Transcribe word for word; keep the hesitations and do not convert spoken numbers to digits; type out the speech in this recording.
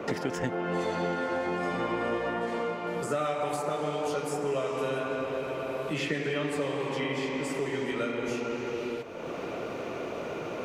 tych tutaj. Za powstałą przed stu laty i świętującą dziś swój jubileusz